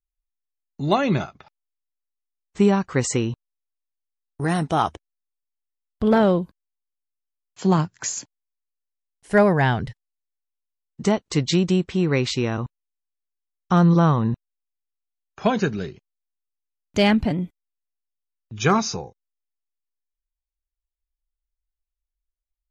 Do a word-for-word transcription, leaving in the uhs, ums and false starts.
Lineup. Theocracy. Ramp up. Blow. Flux. Throw around. Debt to G D P ratio. On loan. Pointedly. Dampen. Jostle.